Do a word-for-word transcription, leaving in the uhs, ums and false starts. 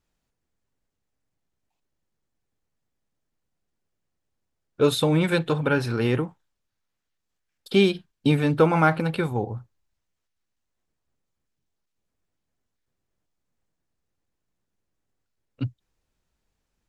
Eu sou um inventor brasileiro que inventou uma máquina que voa.